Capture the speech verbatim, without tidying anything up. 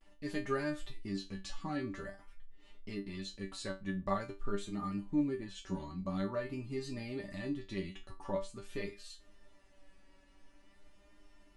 If a draft is a time draft, it is accepted by the person on whom it is drawn by writing his name and date across the face.